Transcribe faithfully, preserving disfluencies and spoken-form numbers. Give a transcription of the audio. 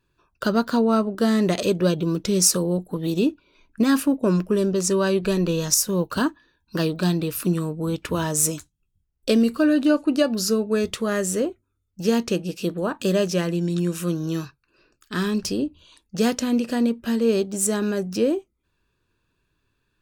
Kabaka wa Buganda Edward Muteesa owookubiri n'afuuka omukulembeze wa Uganda eyasooka nga Uganda efunye obwetwaze. Emikolo gy'okujaguza obwetwaze gyategekebwa era gyali minyuvu nnyo, anti gyatandika ne parade z'amagye